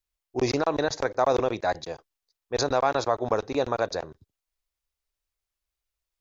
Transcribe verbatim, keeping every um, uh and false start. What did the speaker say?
Originalment es tractava d'un habitatge; més endavant es va convertir en magatzem.